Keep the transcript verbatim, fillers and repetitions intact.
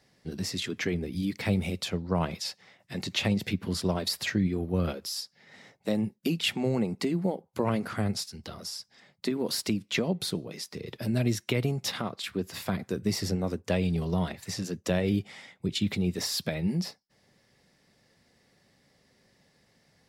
that this is your dream, that you came here to write and to change people's lives through your words, then each morning do what Bryan Cranston does. Do what Steve Jobs always did, and that is get in touch with the fact that this is another day in your life. This is a day which you can either spend